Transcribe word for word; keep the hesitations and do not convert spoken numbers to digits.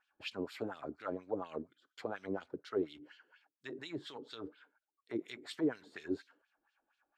professional flower growing wild, climbing up a tree. Th these sorts of experiences